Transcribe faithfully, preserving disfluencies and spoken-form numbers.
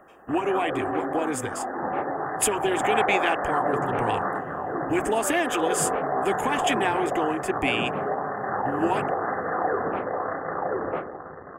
What do I do? What, what is this? So there's going to be that part with LeBron. With Los Angeles, the question now is going to be, what